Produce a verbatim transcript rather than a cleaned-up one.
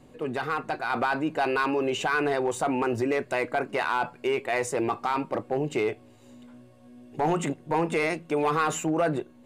तो जहां तक आबादी का नामो निशान है वो सब मंजिलें तय करके आप एक ऐसे मकाम पर पहुंचे पहुंच पहुंचे कि वहां सूरज